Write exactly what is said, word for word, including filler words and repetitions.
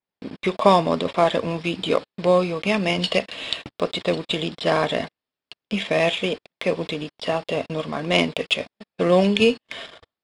più comodo fare un video. Voi ovviamente potete utilizzare i ferri che utilizzate normalmente, cioè lunghi